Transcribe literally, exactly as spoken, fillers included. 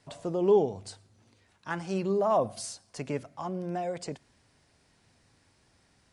for the Lord, and he loves to give unmerited